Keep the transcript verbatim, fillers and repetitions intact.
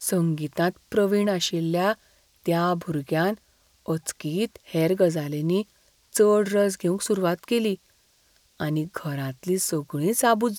संगीतांत प्रवीण आशिल्ल्या त्या भुरग्यान अचकीत हेर गजालींनी चड रस घेवंक सुरवात केली आनी घरांतलीं सगळींच आबुज